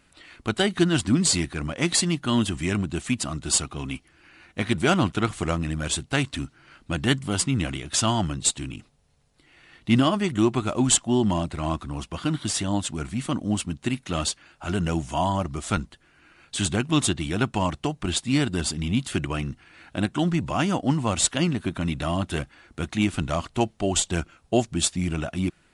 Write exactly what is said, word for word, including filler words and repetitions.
Party kinders doen seker, maar ek sien nie kans om weer met 'n fiets aan te sukkel nie. Ek het wel al terugverlang universiteit toe, maar dit was nie na die eksamens toe nie. Die naweek loop ek 'n ou skoolmaat raak en ons begin gesels oor wie van ons matriekklas hulle nou waar bevind. Soos dikwels het 'n hele paar toppresteerders in die niet verdwyn en 'n klompie baie onwaarskynlike kandidate bekleef vandag topposte of bestuur hulle eie